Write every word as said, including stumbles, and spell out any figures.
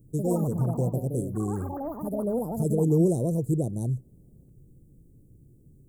นี่ก็ยังเห็นทำตัวปกติดีใครจะไปรู้แหละว่าใครจะไปรู้แหละว่าเขาคิดแบบนั้น